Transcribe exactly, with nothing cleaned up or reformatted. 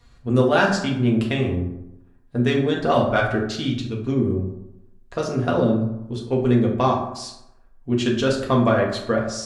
When the last evening came, and they went up after tea to the blue room, Cousin Helen was opening a box which had just come by express.